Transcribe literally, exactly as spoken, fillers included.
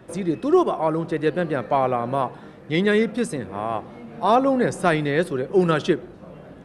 စီးတွေသူတို့ပါအားလုံးကြဲကြဲပြန့်ပြန့်ပါလာမှငြိမ်းချမ်းရေးဖြစ်စဉ်ဟာအားလုံးနဲ့ဆိုင်နေဆိုတဲ့ ownership